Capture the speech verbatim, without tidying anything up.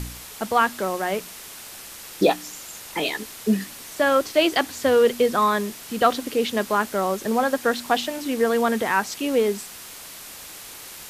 a black girl, right? Yes, I am. So today's episode is on the adultification of black girls, and one of the first questions we really wanted to ask you is,